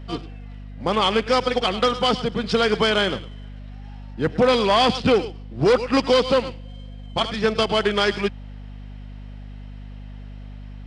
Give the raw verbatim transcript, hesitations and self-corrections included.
మన అనకాపల్లికి ఒక under pass తెప్పించలేకపోయారు ఆయన. ఎప్పుడో లాస్ట్ ఓట్ల కోసం భారతీయ జనతా పార్టీ నాయకులు